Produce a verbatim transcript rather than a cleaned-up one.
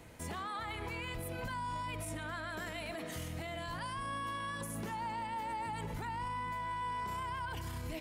Time, it's my time, and I'll stand proud.